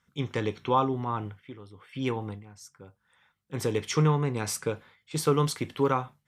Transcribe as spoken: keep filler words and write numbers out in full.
intelectual uman, filozofie omenească, înțelepciune omenească și să luăm Scriptura